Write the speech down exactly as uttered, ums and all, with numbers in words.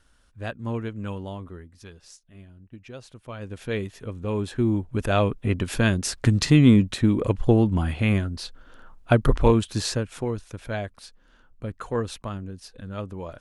that motive no longer exists. And to justify the faith of those who, without a defense, continued to uphold my hands, I propose to set forth the facts by correspondence and otherwise.